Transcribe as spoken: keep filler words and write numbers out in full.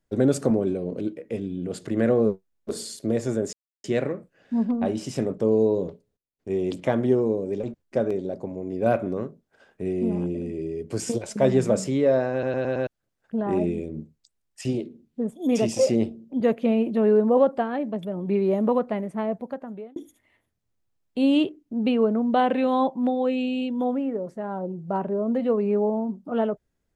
al menos como lo, el, el, los primeros meses de encierro, ahí sí se notó eh, el cambio de la dinámica de la comunidad, ¿no? Claro, Eh, pues sí, las calles vacías, claro. eh, sí, Pues sí, mira sí, que sí. yo aquí, yo vivo en Bogotá y pues bueno, vivía en Bogotá en esa época también y vivo en un barrio muy movido, o sea, el barrio donde yo vivo o la